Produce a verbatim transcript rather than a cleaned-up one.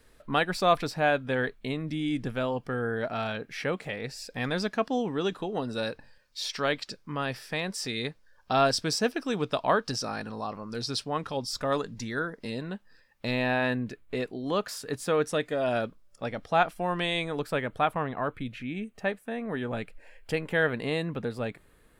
Microsoft just had their indie developer uh, showcase, and there's a couple really cool ones that striked my fancy, uh, specifically with the art design in a lot of them. There's this one called Scarlet Deer Inn, and it looks it's so it's like a like a platforming. It looks like a platforming R P G type thing where you're like taking care of an inn, but there's like